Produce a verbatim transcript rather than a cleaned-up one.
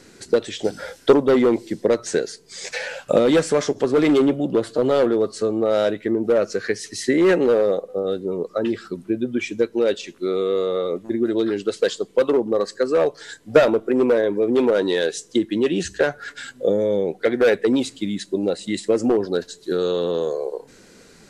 достаточно трудоемкий процесс. Я, с вашего позволения, не буду останавливаться на рекомендациях эс си си эн. О них предыдущий докладчик Григорий Владимирович достаточно подробно рассказал. Да, мы принимаем во внимание степень риска. Когда это низкий риск, у нас есть возможность